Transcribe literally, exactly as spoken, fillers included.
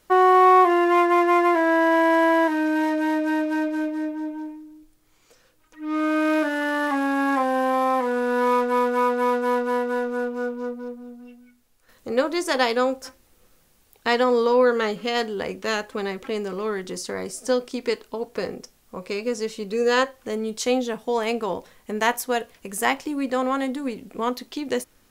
And notice that I don't I don't lower my head like that when I play in the low register. I still keep it opened, okay? Because if you do that, then you change the whole angle. And that's what exactly we don't want to do. We want to keep this